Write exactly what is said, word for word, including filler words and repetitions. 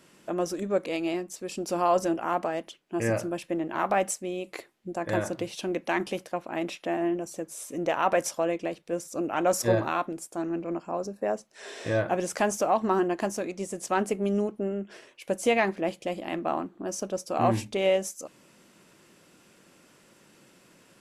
immer so Übergänge zwischen zu Hause und Arbeit. Dann hast du zum Ja, Beispiel einen Arbeitsweg und da kannst du ja, dich schon gedanklich darauf einstellen, dass du jetzt in der Arbeitsrolle gleich bist und andersrum ja, abends dann, wenn du nach Hause fährst. ja, Aber das kannst du auch machen. Da kannst du diese zwanzig Minuten Spaziergang vielleicht gleich einbauen. Weißt du, dass du hm, aufstehst